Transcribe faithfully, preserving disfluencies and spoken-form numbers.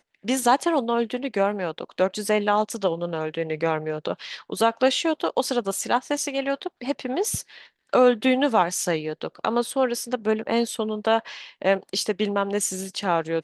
Biz zaten onun öldüğünü görmüyorduk. dört yüz elli altı da onun öldüğünü görmüyordu. Uzaklaşıyordu. O sırada silah sesi geliyordu. Hepimiz öldüğünü varsayıyorduk. Ama sonrasında bölüm en sonunda e, işte bilmem ne sizi çağırıyor